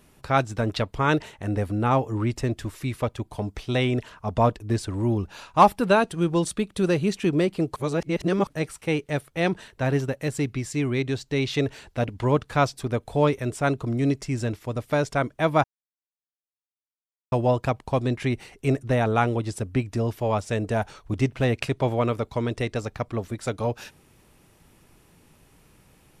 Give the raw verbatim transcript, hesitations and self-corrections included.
cards than Japan, and they've now written to FIFA to complain about this rule. After that, we will speak to the history-making X K F M, that is the S A B C radio station that broadcasts to the Khoi and San communities, and for the first time ever, a World Cup commentary in their language. It's a big deal for us, and uh, we did play a clip of one of the commentators a couple of weeks ago.